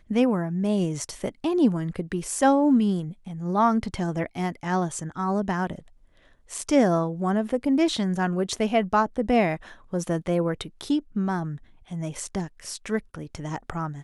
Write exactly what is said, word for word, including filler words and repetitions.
They were amazed that anyone could be so mean and longed to tell their Aunt Allison all about it. Still, one of the conditions on which they had bought the bear was that they were to keep mum, and they stuck strictly to that promise.